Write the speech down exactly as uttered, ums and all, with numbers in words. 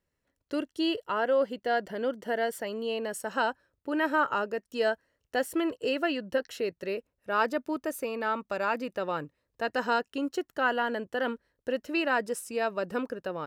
तुर्की आरोहित धनुर्धर सैन्येन सह पुनः आगत्य तस्मिन् एव युद्धक्षेत्रे राजपूतसेनां पराजितवान्, ततः किञ्चित्कालानन्तरं पृथ्वीराजस्य वधं कृतवान्।